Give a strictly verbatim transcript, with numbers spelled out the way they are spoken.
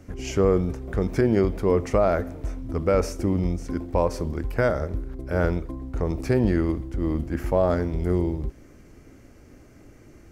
should continue to attract the best students it possibly can and continue to define new